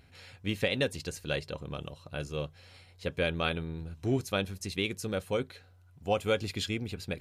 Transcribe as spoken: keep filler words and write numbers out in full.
Wie verändert sich das vielleicht auch immer noch? Also ich habe ja in meinem Buch zweiundfünfzig Wege zum Erfolg wortwörtlich geschrieben, ich habe es mir